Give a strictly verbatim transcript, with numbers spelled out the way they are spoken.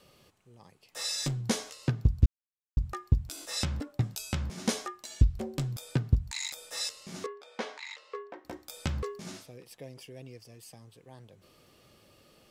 like. So it's going through any of those sounds at random.